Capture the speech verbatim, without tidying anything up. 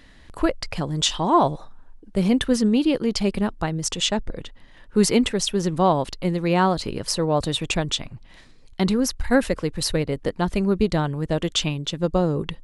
Quit Kellynch Hall! The hint was immediately taken up by Mister Shepherd, whose interest was involved in the reality of Sir Walter's retrenching, and who was perfectly persuaded that nothing would be done without a change of abode.